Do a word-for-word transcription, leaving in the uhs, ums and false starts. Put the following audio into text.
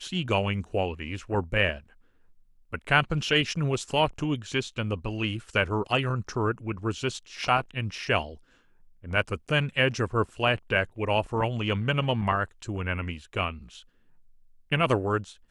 seagoing qualities were bad, but compensation was thought to exist in the belief that her iron turret would resist shot and shell, and that the thin edge of her flat deck would offer only a minimum mark to an enemy's guns. In other words,